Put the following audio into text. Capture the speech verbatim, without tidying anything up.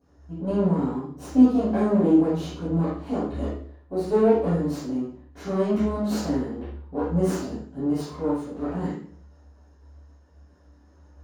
Meanwhile, speaking only when she could not help it, was very earnestly trying to understand what Mister and Miss Crawford were at.